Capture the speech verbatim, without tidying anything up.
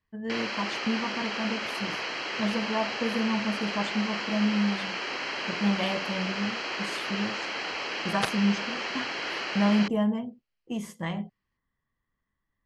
de estar disponível para quando é preciso. Mas na verdade depois eu não consigo estar disponível para mim mesma, porque ninguém atende esses filhos, os acionistas não entendem isso, não é?